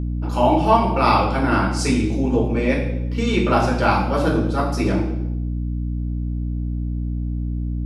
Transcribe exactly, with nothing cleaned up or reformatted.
ของห้องเปล่าขนาดสี่คูณหกเมตรที่ปราศจากวัสดุซับเสียง